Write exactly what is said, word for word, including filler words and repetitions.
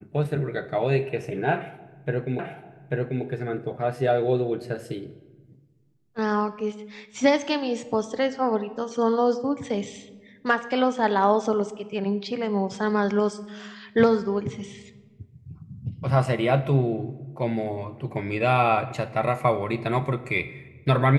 puede ser porque acabo de que cenar, pero como, pero como que se me antoja así algo dulce así. Ah, ok. Sí, sí sabes que mis postres favoritos son los dulces, más que los salados o los que tienen chile, me gustan más los, los dulces. O sea, sería tu, como tu comida chatarra favorita, ¿no? Porque normalmente